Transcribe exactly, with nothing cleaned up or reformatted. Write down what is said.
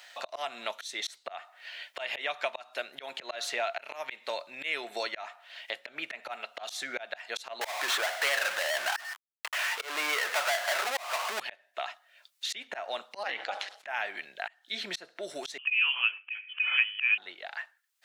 annoksista, tai he jakavat jonkinlaisia ravintoneuvoja, että miten kannattaa syödä, jos haluaa pysyä terveenä. Eli tätä ruokapuhetta, sitä on paikat täynnä. Ihmiset puhuu siitä väliä.